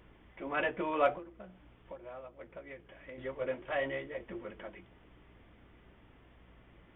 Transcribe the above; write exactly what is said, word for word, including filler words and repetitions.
Tu madre tuvo la culpa por dejar la puerta abierta. Yo por entrar en ella y tú por estar aquí.